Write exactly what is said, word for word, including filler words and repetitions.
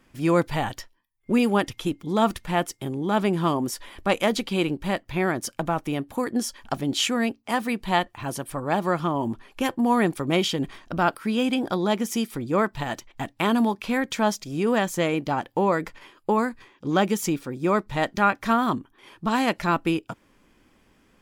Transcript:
your pet. We want to keep loved pets in loving homes by educating pet parents about the importance of ensuring every pet has a forever home. Get more information about creating a legacy for your pet at animal care trust u s a dot org or legacy for your pet dot com. Buy a copy of